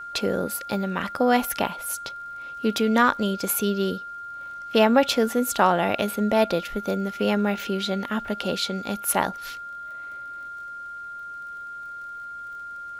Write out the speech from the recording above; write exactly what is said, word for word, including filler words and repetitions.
Tools in a macOS guest. You do not need a C D. VMware Tools installer is embedded within the VMware Fusion application itself.